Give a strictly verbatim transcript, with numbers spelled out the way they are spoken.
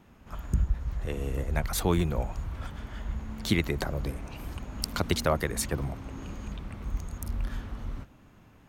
えー、なんかそういうのを切れてたので買ってきたわけですけども、